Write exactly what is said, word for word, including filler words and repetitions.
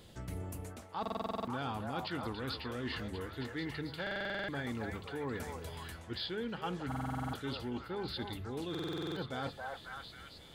Now, much of the restoration work has been contained in the main auditorium, but soon hundreds will fill City Hall at about